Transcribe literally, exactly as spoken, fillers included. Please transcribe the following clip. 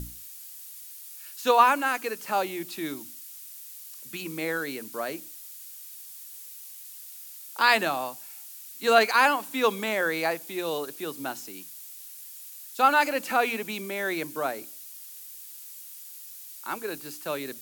So I'm not going to tell you to be merry and bright. I know. You're like, I don't feel merry. I feel, it feels messy. So I'm not going to tell you to be merry and bright. I'm going to just tell you to